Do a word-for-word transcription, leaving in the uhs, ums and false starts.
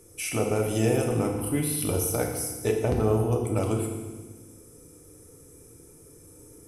La Bavière, la Prusse, la Saxe et Hanovre la refusent.